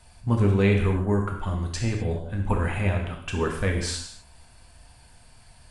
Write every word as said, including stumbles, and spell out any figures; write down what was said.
Mother laid her work upon the table and put her hand up to her face.